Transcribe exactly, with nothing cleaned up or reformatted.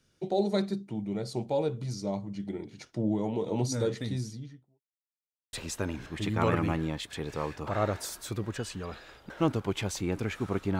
São Paulo vai ter tudo, né? São Paulo é bizarro de grande. Tipo, é uma, é uma cidade ne, que exige... Přichystaný, už čekáme na ní, až přijde to auto. Paráda, co to počasí, ale? No to počasí je trošku proti nám.